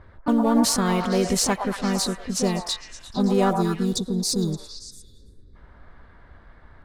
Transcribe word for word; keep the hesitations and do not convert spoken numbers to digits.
On one side lay the sacrifice of Cosette, on the other that of himself.